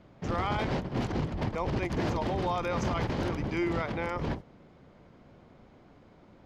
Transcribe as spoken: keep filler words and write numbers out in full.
Try. Don't think there's a whole lot else I can really do right now.